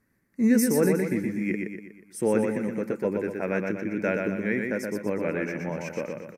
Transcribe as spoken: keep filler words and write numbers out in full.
این یه سوال کلیدیه، سوالی که نکات قابل توجهی رو در دنیای کسب و کار برای شما آشکار می‌کنه.